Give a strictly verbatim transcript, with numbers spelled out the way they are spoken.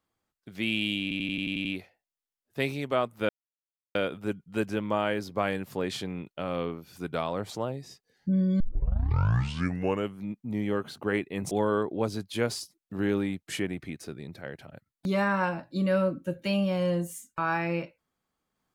the thinking about the uh, the the demise by inflation of the dollar slice. One of New York's great ins- or was it just really shitty pizza the entire time? Yeah, you know, the thing is, I